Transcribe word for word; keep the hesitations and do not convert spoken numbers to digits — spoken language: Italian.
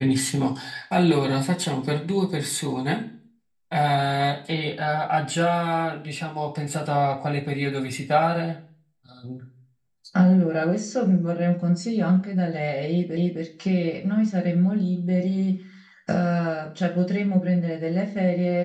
Benissimo. Allora, facciamo per due persone eh, e eh, ha già, diciamo, pensato a quale periodo visitare? Eh, Allora, questo mi vorrei un consiglio anche da lei, per- perché noi saremmo liberi, eh, cioè potremmo prendere delle ferie